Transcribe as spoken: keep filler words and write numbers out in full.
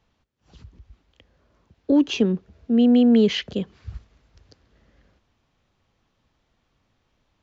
учим мимимишки